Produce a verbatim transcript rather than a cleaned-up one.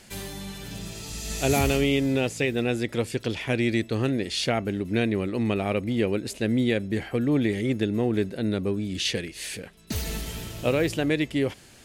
العناوين. السيدة نازك رفيق الحريري تهنئ الشعب اللبناني والأمة العربية والإسلامية بحلول عيد المولد النبوي الشريف. الرئيس الأمريكي